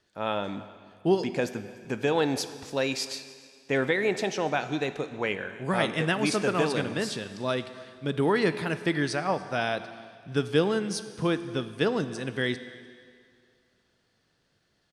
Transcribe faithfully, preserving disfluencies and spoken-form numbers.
Um, well, because the the villains placed, they were very intentional about who they put where. Right, um, and that was something I was going to mention. Like, Midoriya kind of figures out that the villains put the villains in a very